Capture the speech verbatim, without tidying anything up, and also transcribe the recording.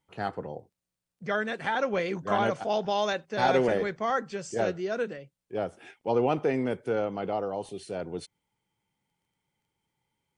capital. Garnett Hathaway, who Garnett, caught a fall ball at uh, Fenway Park just yes. uh, the other day. Yes. Well, the one thing that uh, my daughter also said was